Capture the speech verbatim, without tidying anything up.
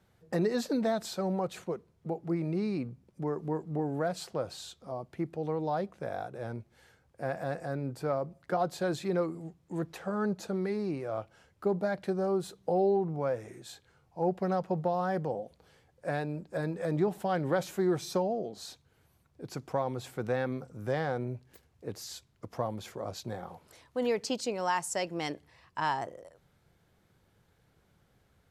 And isn't that so much what, what we need? We're, we're, we're restless. Uh, people are like that. And, and uh, God says, you know, return to me. Uh, go back to those old ways. Open up a Bible. And, and, and you'll find rest for your souls. It's a promise for them then. It's a promise for us now. When you were teaching your last segment, uh,